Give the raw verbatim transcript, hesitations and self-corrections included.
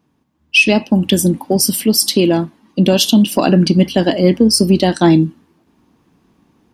Schwerpunkte sind große Flusstäler, in Deutschland vor allem die mittlere Elbe sowie der Rhein.